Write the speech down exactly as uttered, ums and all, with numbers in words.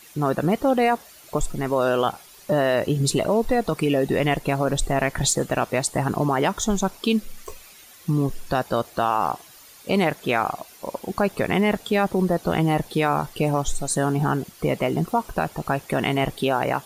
noita metodeja, koska ne voi olla ö, ihmisille outoja. Toki löytyy energiahoidosta ja regressioterapiasta ihan oma jaksonsakin. Mutta tota, energia, kaikki on energiaa, tunteet on energiaa kehossa. Se on ihan tieteellinen fakta, että kaikki on energiaa ja